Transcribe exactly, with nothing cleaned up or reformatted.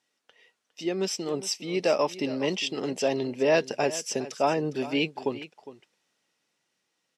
Wir müssen uns wieder auf den Menschen und seinen Wert als zentralen Beweggrund